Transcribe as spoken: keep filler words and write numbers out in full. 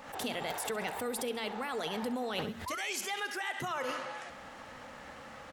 candidates during a Thursday night rally in Des Moines. Today's Democrat Party